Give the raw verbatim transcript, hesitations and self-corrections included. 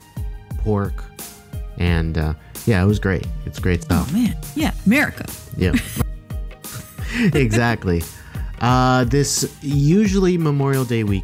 pork, and uh, yeah, it was great. It's great stuff. Oh man, yeah, America. Yeah, exactly. Uh, this usually Memorial Day week.